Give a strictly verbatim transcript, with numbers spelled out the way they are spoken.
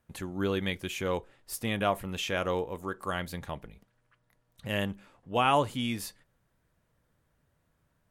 to really make the show stand out from the shadow of Rick Grimes and company. And while he's